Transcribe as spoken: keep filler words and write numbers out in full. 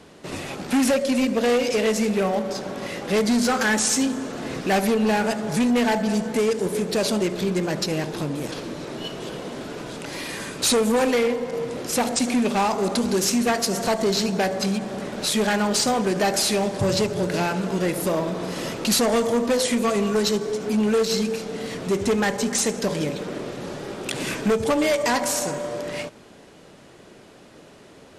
plus équilibrée et résiliente, réduisant ainsi la vulnérabilité aux fluctuations des prix des matières premières. Ce volet s'articulera autour de six axes stratégiques bâtis sur un ensemble d'actions, projets, programmes ou réformes qui sont regroupés suivant une logique, une logique des thématiques sectorielles. Le premier axe